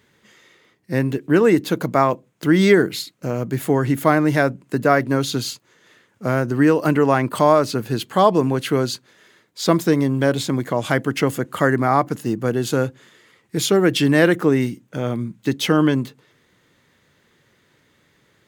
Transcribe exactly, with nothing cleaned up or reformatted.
And really, it took about three years uh, before he finally had the diagnosis, uh, the real underlying cause of his problem, which was something in medicine we call hypertrophic cardiomyopathy, but is a is sort of a genetically um, determined